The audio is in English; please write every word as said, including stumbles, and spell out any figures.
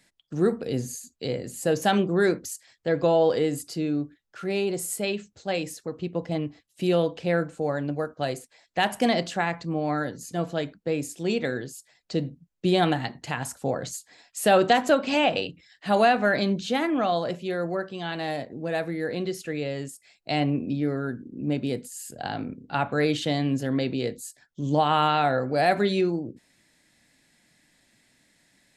group is is. So some groups, their goal is to create a safe place where people can feel cared for in the workplace. That's going to attract more Snowflake-based leaders to be on that task force. So that's okay. However, in general, if you're working on a whatever your industry is, and you're maybe it's um, operations, or maybe it's law, or wherever you